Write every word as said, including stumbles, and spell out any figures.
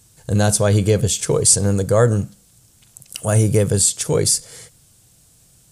And that's why he gave us choice. And in the garden, why he gave us choice